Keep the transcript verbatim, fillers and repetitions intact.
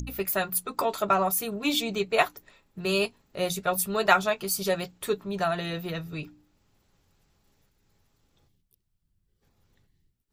Fait que c'est un petit peu contrebalancé. Oui, j'ai eu des pertes, mais euh, j'ai perdu moins d'argent que si j'avais tout mis dans le V F V.